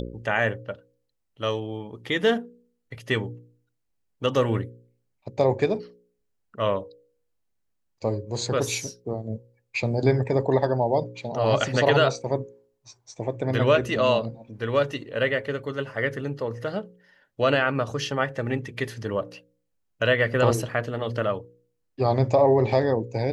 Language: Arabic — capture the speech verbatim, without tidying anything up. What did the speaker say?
انت عارف بقى، لو كده اكتبه، ده ضروري. حتى لو كده. اه. طيب بص يا كوتش بس يعني، عشان نلم كده كل حاجة مع بعض، عشان أنا اه حاسس احنا بصراحة إن أنا كده استفدت استفدت منك دلوقتي. جدا يعني اه النهاردة. دلوقتي راجع كده كل الحاجات اللي انت قلتها، وانا يا عم هخش معاك تمرينة الكتف دلوقتي. راجع كده بس طيب الحاجات اللي انا قلتها الاول. يعني أنت أول حاجة قلتها